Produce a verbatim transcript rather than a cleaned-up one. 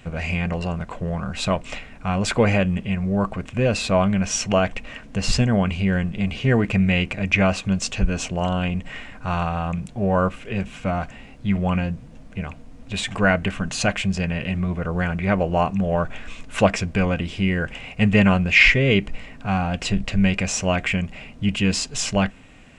the handles on the corner. So uh, let's go ahead and, and work with this. So I'm going to select the center one here, and, and here we can make adjustments to this line, um, or if, if uh, you want to, you know, just grab different sections in it and move it around. You have a lot more flexibility here. And then on the shape, uh, to, to make a selection, you just select